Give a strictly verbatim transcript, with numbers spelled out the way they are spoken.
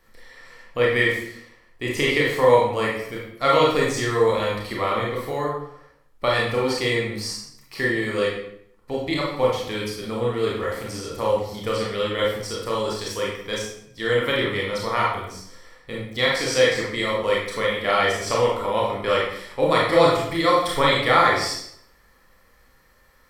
Like they they take it from like the, I've only played Zero and Kiwami before, but in those games Kiryu like will beat up a bunch of dudes, but no one really references it at all. He doesn't really reference it at all. It's just like this. You're in a video game. That's what happens. In Yakuza six, you'll beat up like twenty guys, and someone will come up and be like, "Oh my god, you beat up twenty guys!"